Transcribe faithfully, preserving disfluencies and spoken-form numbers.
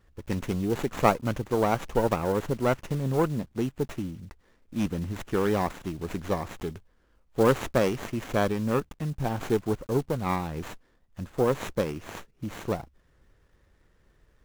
The continuous excitement of the last twelve hours had left him inordinately fatigued. Even his curiosity was exhausted. For a space he sat inert and passive with open eyes, and for a space he slept.